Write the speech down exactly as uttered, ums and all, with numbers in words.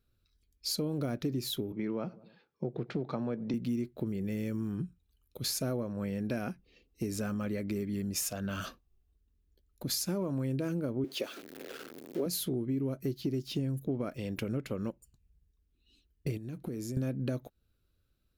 so ng'ate lisuubirwa okutuuka mu ddigiri kkumi n'emu ku ssaawa mwenda ez'amalya g'ebyemisana. Ku ssaawa mwenda nga bukya wasuubirwa ekire ky'enkuba entonotono. Ennaku ezinaddako